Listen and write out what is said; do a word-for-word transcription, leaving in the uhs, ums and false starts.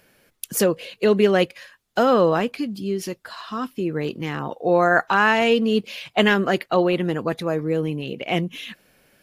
So it'll be like, oh, I could use a coffee right now, or I need, and I'm like, oh, wait a minute, what do I really need? And